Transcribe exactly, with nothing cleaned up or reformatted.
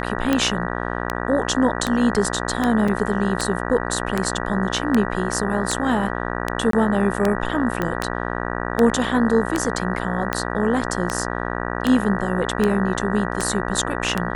occupation, ought not to lead us to turn over the leaves of books placed upon the chimney-piece or elsewhere, to run over a pamphlet, or to handle visiting cards or letters, even though it be only to read the superscription.